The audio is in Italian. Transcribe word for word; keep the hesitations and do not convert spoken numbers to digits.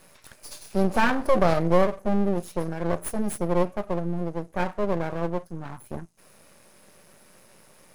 Intanto Bender conduce una relazione segreta con la moglie del capo della robot mafia.